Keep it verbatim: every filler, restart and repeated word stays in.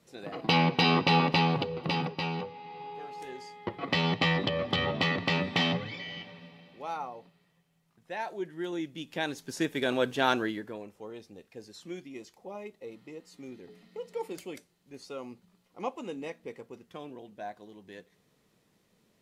To that. Versus, wow, that would really be kind of specific on what genre you're going for, isn't it? Because the smoothie is quite a bit smoother. Let's go for this really, this, um, I'm up on the neck pickup with the tone rolled back a little bit.